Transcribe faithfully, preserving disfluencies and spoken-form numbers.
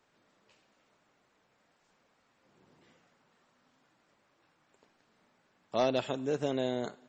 قال حدثنا